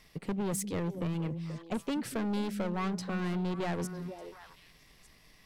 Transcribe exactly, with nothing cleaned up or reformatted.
It could be a scary thing. And I think for me, for a long time, maybe I was